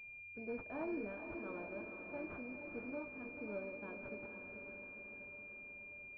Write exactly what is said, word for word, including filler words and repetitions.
In those early years, however, persons did not have to worry about it.